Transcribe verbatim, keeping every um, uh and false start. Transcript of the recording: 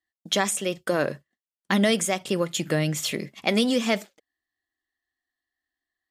Just let go. I know exactly what you're going through. And then you have